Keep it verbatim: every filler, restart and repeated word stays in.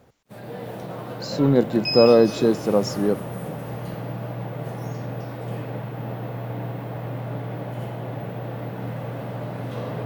сумерки вторая часть рассвет